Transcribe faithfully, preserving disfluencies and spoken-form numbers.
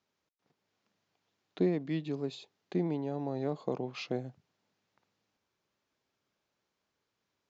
ты обиделась ты меня моя хорошая